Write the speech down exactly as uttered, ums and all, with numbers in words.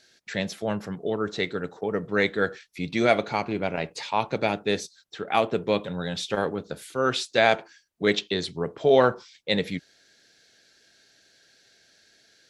transform from order taker to quota breaker. If you do have a copy about it, I talk about this throughout the book, and we're going to start with the first step, which is rapport. And if you